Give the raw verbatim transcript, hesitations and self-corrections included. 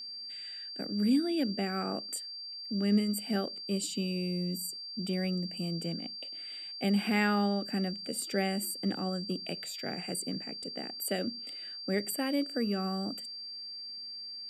but really about women's health issues during the pandemic and how kind of the stress and all of the extra has impacted that. So we're excited for y'all to